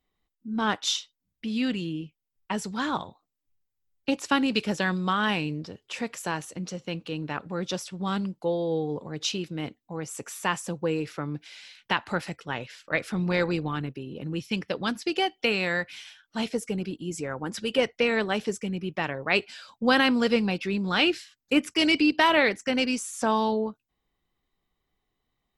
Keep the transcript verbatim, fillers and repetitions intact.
much beauty as well. It's funny because our mind tricks us into thinking that we're just one goal or achievement or a success away from that perfect life, right? From where we want to be. And we think that once we get there, life is going to be easier. Once we get there, life is going to be better, right? When I'm living my dream life, it's going to be better. It's going to be so